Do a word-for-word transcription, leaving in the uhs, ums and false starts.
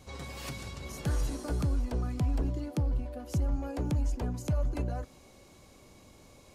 Ставьте покою мои тревоги ко всем моим мыслям, стертый дорог.